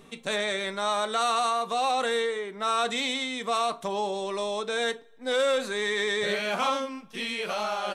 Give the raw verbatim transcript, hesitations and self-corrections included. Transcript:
Tena lavare nadiva tolo det nöze.